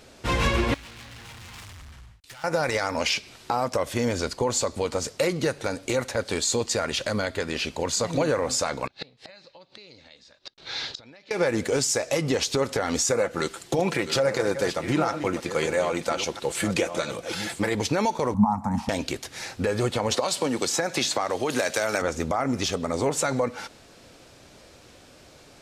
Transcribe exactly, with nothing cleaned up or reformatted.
Kádár János által fémjezett korszak volt az egyetlen érthető szociális emelkedési korszak Magyarországon. Ez a tényhelyzet. Szóval ne keverjük össze egyes történelmi szereplők konkrét cselekedeteit a világpolitikai realitásoktól függetlenül. Mert én most nem akarok bántani senkit, de hogyha most azt mondjuk, hogy Szent Istvánról hogy lehet elnevezni bármit is ebben az országban,